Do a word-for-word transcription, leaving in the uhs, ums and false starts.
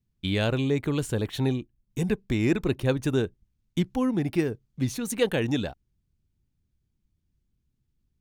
ഇ.ആർ.എല്ലിലേക്കുള്ള സെലക്ഷനിൽ എന്റെ പേര് പ്രഖ്യാപിച്ചത് ഇപ്പോഴും എനിക്ക് വിശ്വസിക്കാൻ കഴിഞ്ഞില്ല.